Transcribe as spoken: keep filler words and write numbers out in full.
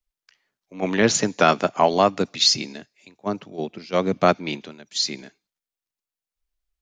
Uma mulher sentada ao lado da piscina enquanto o outro joga badminton na piscina.